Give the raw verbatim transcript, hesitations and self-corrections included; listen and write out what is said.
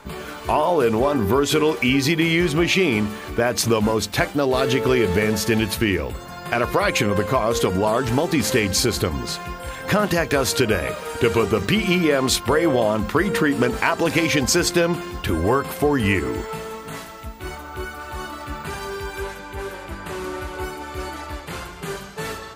All in one versatile, easy-to-use machine that's the most technologically advanced in its field at a fraction of the cost of large multi-stage systems. Contact us today to put the P E M Spray Wand Pre-Treatment Application System to work for you.